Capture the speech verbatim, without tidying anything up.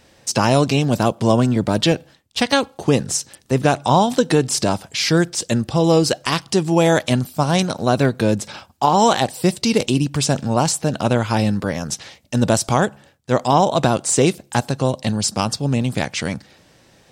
Style game without blowing your budget? Check out Quince. They've got all the good stuff, shirts and polos, activewear, and fine leather goods, all at fifty to eighty percent less than other high-end brands. And the best part? They're all about safe, ethical, and responsible manufacturing.